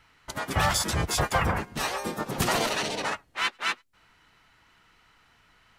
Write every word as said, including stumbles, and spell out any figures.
Best